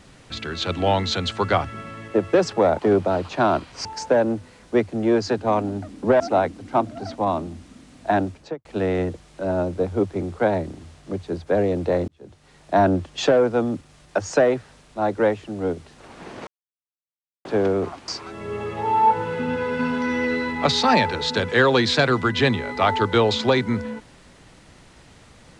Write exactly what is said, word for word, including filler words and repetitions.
had long since forgotten. If this were due by chance, then we can use it on rests like the trumpeter swan and particularly uh, the whooping crane, which is very endangered, and show them a safe migration route to... A scientist at Airlie Center, Virginia, Doctor Bill Sladen,